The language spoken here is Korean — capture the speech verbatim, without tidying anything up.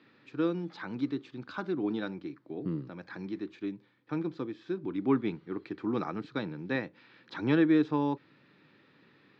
대출은 장기 대출인 카드론이라는 게 있고 음. 그다음에 단기 대출인 현금 서비스, 뭐 리볼빙 이렇게 둘로 나눌 수가 있는데 작년에 비해서